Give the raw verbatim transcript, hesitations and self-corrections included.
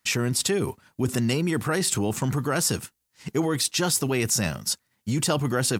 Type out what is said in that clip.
insurance too, with the Name Your Price tool from Progressive. It works just the way it sounds. You tell Progressive